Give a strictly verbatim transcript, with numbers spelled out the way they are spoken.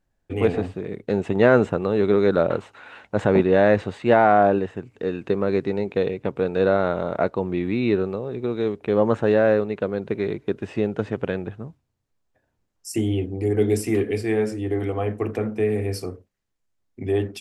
pues Mira, este, enseñanza, ¿no? Yo creo que las, las habilidades sociales, el, el tema que tienen que, que aprender a, a convivir, ¿no? Yo creo que, que va más allá de únicamente que, que te sientas y aprendes, ¿no? sí, yo creo que sí, eso es, yo creo que lo más importante es eso. De hecho,